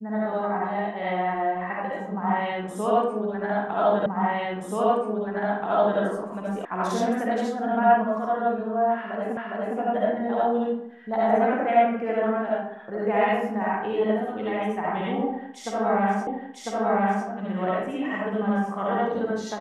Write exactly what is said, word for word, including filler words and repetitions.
ان انا ادور على آه، حد اسمه معاه كورسات، وان انا اقدر معاه كورسات وان انا اقدر اثقف نفسي، علشان ما استناش ان انا بعد ما اتخرج اللي هو هبقى لازم هبقى لازم ابدا من الاول. لا، زي ما انت تعمل كده، لو انت اوريدي عارف انت ايه هدفك وايه اللي عايز تعمله، تشتغل على نفسك تشتغل على نفسك من دلوقتي لحد ما تتخرج وتقدر تشتغل.